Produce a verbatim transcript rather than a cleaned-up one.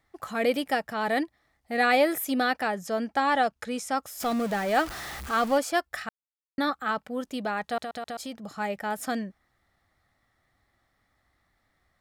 खडेरीका कारण रायलसीमाका जनता र कृषक समुदाय आवश्यक खाद्यान्न आपूर्तिबाट वञ्चित भएका छन्।